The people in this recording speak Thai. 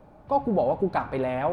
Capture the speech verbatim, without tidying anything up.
ก็กูบอกว่ากูกลับไปแล้ว